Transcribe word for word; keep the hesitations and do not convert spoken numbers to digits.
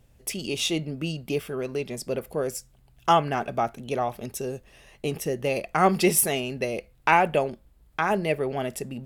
It shouldn't be different religions. But of course, I'm not about to get off into into that. I'm just saying that I don't I never wanted to be